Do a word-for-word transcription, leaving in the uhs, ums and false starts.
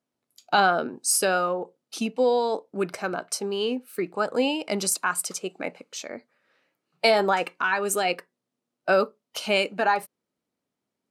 Um, so people would come up to me frequently and just ask to take my picture. And like, I was like, okay, but I